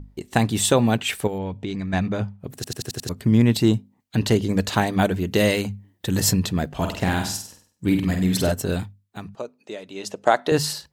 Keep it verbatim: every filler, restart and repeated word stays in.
thank you so much for being a member of the community and taking the time out of your day to listen to my podcast, read my newsletter, and put the ideas to practice.